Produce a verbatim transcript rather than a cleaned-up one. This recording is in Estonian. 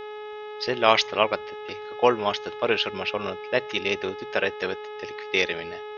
Sel aastal algatati ka kolm aastat varjusurmas olnud Läti-Leedu tütarettevõtete likvideerimine.